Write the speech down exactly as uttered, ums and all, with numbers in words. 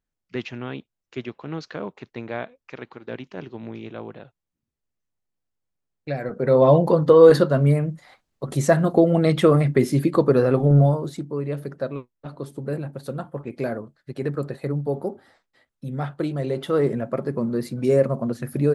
De hecho, no hay que yo conozca o que tenga que recuerde ahorita algo muy elaborado. Claro, pero aún con todo eso también, o quizás no con un hecho en específico, pero de algún modo sí podría afectar las costumbres de las personas, porque claro, se quiere proteger un poco, y más prima el hecho de en la parte cuando es invierno, cuando hace frío,